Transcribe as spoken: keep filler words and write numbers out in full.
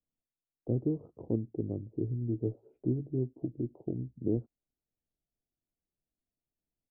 Dadurch konnte man sehen, wie das Studiopublikum mehr